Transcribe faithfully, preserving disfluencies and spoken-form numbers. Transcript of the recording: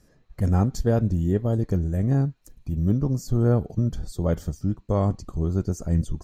Genannt werden die jeweilige Länge, die Mündungshöhe und, soweit verfügbar, die Größe des Einzugs.